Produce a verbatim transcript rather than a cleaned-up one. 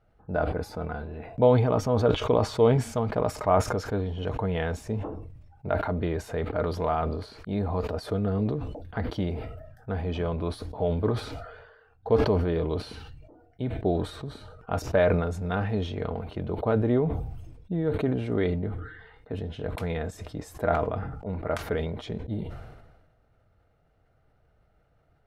da personagem. Bom, em relação às articulações, são aquelas clássicas que a gente já conhece, da cabeça e para os lados e rotacionando, aqui na região dos ombros, cotovelos e pulsos, as pernas na região aqui do quadril e aquele joelho que a gente já conhece que estrala um para frente e